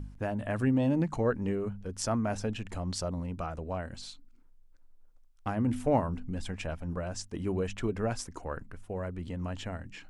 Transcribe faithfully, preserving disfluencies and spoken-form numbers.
Then every man in the court knew that some message had come suddenly by the wires. "I am informed, Mister Chaffanbrass, that you wish to address the court before I begin my charge."